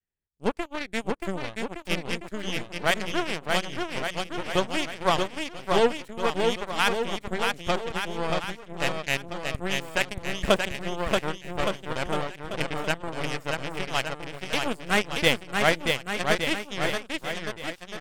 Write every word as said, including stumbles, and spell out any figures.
Look at what he did with Tua. Look at in, in two years, right? Two years, right? Two years, right? The leap from close to a leap from last touchdown and and and three second touchdown whatever in December when he seemed like it was night and day, right? Night and day, right?